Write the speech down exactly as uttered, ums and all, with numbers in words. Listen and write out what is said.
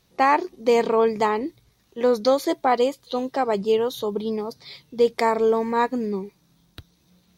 Tar de Roldán, los doce pares son caballeros sobrinos de Carlomagno.